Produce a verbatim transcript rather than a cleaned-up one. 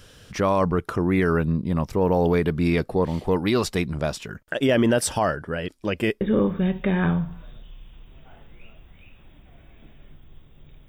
job or career and, you know, throw it all away to be a quote unquote real estate investor. Yeah, I mean, that's hard, right? Like it.